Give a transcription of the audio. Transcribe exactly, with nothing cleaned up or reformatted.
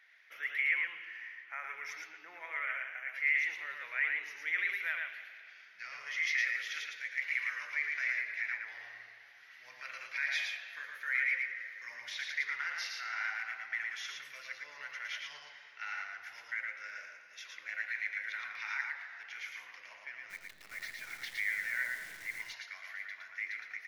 The game, uh, there was no other uh, occasion where the line was really threatened. No, as you said, it was just a, a game of rugby played kind of one, one bit of the pitch for, for eighty, for almost sixty minutes. Uh, and I mean, it was so physical and attritional, uh, and full credit to the, the sort of Letterkenny players and Pack that just fronted up. You know, like the next exact spear there, he must have got free twenty, twenty.